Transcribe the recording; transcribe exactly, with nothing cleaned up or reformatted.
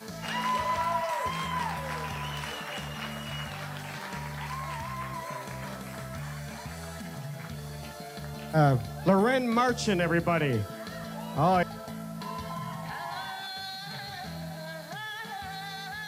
Uh, Loren Marchand, everybody. Oh.